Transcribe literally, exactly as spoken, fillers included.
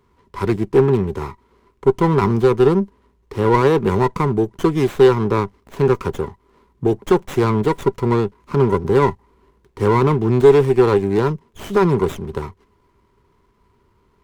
다르기 때문입니다. 보통 남자들은 대화에 명확한 목적이 있어야 한다 생각하죠. 목적 지향적 소통을 하는 건데요. 대화는 문제를 해결하기 위한 수단인 것입니다.